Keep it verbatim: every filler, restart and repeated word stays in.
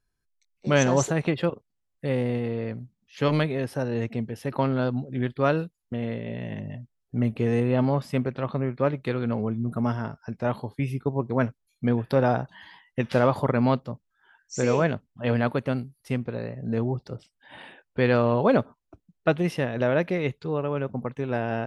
Es Bueno, vos así. sabés que yo, eh, yo me, o sea, desde que empecé con la mu- virtual, me, me quedé, digamos, siempre trabajando virtual y quiero que no volví nunca más a- al trabajo físico porque, bueno, me gustó la, el trabajo remoto. Pero Sí, bueno, es una cuestión siempre de, de gustos. Pero bueno, Patricia, la verdad que estuvo re bueno compartir